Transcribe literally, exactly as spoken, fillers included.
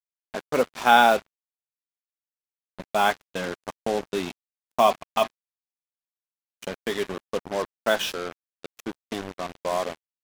I put a pad back there to hold the top up, which I figured would put more pressure on the two pins on the bottom.